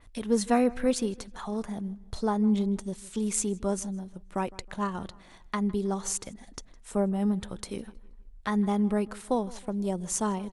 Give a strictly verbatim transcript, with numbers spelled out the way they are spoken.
It was very pretty to behold him plunge into the fleecy bosom of a bright cloud and be lost in it for a moment or two, and then break forth from the other side,